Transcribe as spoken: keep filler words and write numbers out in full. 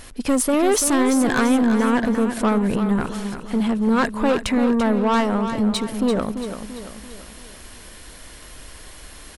because they are a sign that I am not a good farmer enough, and have not quite turned my wild into field.